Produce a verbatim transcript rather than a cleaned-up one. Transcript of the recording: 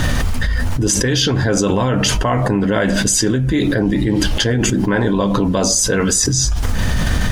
The station has a large park and ride facility and the interchange with many local bus services.